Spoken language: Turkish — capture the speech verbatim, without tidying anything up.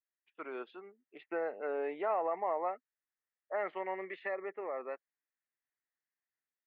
Sürüyorsun. İşte e, yağla mağla. En son onun bir şerbeti var zaten.